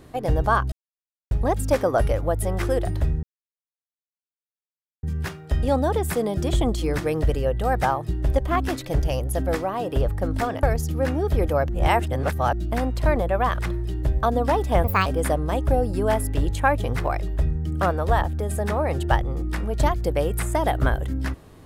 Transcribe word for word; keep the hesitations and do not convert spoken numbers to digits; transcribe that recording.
right in the box. Let's take a look at what's included. You'll notice in addition to your Ring Video doorbell, the package contains a variety of components. First, remove your doorbell and turn it around. On the right-hand side is a micro U S B charging port. On the left is an orange button, which activates setup mode.